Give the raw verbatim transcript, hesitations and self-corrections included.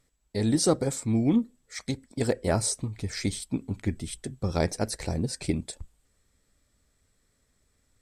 Elizabeth Moon schrieb ihre ersten Geschichten und Gedichte bereits als kleines Kind.